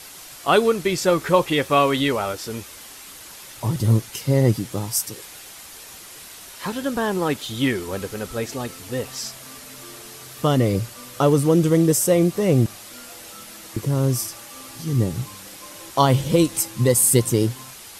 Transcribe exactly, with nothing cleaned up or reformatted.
I wouldn't be so cocky if I were you, Allison. I don't care, you bastard. How did a man like you end up in a place like this? Funny. I was wondering the same thing. Because, you know, I hate this city.